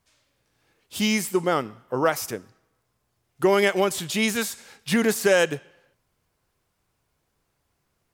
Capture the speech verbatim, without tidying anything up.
He's the one. Arrest him. Going at once to Jesus, Judas said,